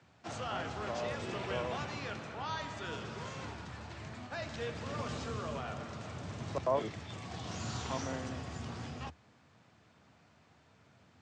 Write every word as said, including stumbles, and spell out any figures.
Side for a chance to win money and prizes. Hey kid, throw a churro out. Salt. Hummer.